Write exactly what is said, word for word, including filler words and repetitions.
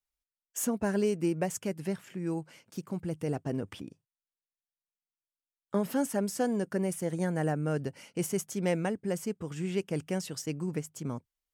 Sans parler des baskets vert fluo qui complétaient la panoplie. Enfin, Samson ne connaissait rien à la mode et s'estimait mal placé pour juger quelqu'un sur ses goûts vestimentaires.